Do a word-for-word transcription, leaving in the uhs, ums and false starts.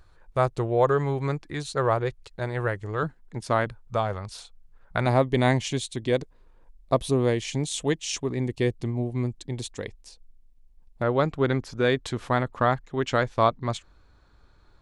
that the water movement is erratic and irregular inside the islands, and I have been anxious to get observations which will indicate the movement in the strait. I went with him today to find a crack which I thought must